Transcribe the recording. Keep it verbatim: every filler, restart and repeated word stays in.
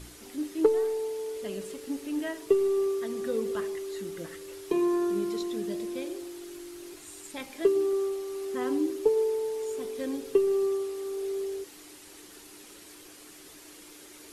second finger, play your second finger and go back to black. Can you just do that again? Second, thumb, second,